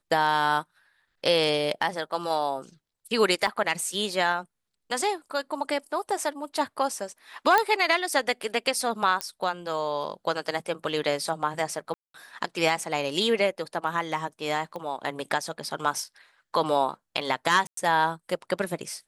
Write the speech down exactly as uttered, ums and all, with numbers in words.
gusta eh, hacer como figuritas con arcilla. No sé, co- como que me gusta hacer muchas cosas. Vos en general, o sea, ¿de, qué de qué sos más cuando, cuando tenés tiempo libre? ¿Sos más de hacer como actividades al aire libre? ¿Te gustan más las actividades como en mi caso que son más como en la casa? ¿Qué, qué preferís?